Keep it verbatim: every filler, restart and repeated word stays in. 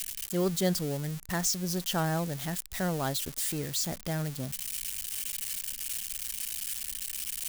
The old gentlewoman, passive as a child and half paralyzed with fear, sat down again.